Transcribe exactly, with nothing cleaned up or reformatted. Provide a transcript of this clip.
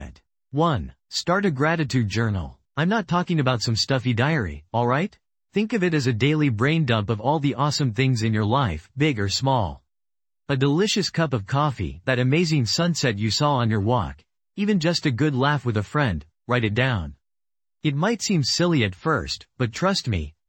one. Start a gratitude journal. I'm not talking about some stuffy diary, alright? Think of it as a daily brain dump of all the awesome things in your life, big or small. A delicious cup of coffee, that amazing sunset you saw on your walk, even just a good laugh with a friend, write it down. It might seem silly at first, but trust me,